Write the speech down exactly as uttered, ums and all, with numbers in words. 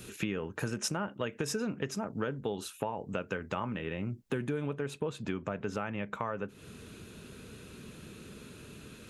field, because it's not like this isn't it's not Red Bull's fault that they're dominating. They're doing what they're supposed to do by designing a car that